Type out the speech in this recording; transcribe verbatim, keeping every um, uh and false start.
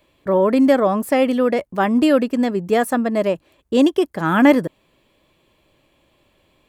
റോഡിൻറെ wrong സൈഡിലൂടെ വണ്ടിയോടിക്കുന്ന വിദ്യാസമ്പന്നരെ എനിക്ക് കാണരുത്.